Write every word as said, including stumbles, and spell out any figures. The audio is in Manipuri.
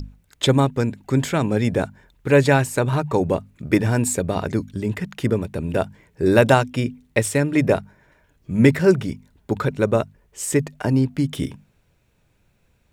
ꯆꯃꯥꯄꯟ ꯀꯨꯟꯊ꯭ꯔꯥ ꯃꯔꯤꯗ ꯄ꯭ꯔꯖꯥ ꯁꯚꯥ ꯀꯧꯕ ꯕꯤꯙꯥꯟ ꯁꯚꯥ ꯑꯗꯨ ꯂꯤꯡꯈꯠꯈꯤꯕ ꯃꯇꯝꯗ ꯂꯗꯥꯈꯀꯤ ꯑꯦꯁꯦꯝꯕ꯭ꯂꯤꯗ ꯃꯤꯈꯜꯒꯤ ꯄꯨꯈꯠꯂꯕ ꯁꯤꯠ ꯑꯅꯤ ꯄꯤꯈꯤ꯫